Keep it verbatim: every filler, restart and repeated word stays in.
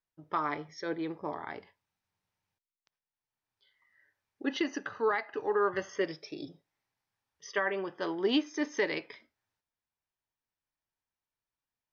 by sodium chloride. Which is the correct order of acidity? Starting with the least acidic